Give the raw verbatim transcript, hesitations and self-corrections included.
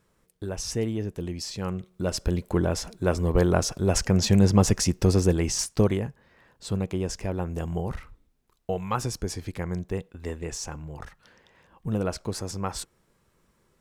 Las series de televisión, las películas, las novelas, las canciones más exitosas de la historia son aquellas que hablan de amor, o más específicamente de desamor. Una de las cosas más